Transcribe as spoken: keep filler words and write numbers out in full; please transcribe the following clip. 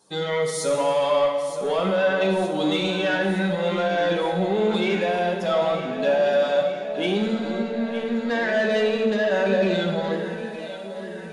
عسرا وما يغني عنه ماله إذا تردى إن علينا للهدى